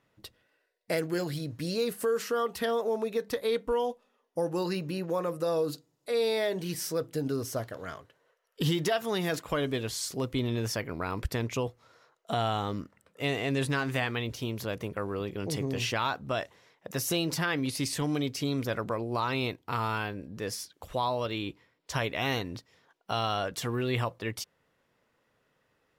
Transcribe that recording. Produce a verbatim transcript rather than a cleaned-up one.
And will he be a first-round talent when we get to April? Or will he be one of those, and he slipped into the second round? He definitely has quite a bit of slipping into the second round potential. Um, and, and there's not that many teams that I think are really going to take mm-hmm. the shot. But at the same time, you see so many teams that are reliant on this quality tight end uh, to really help their team.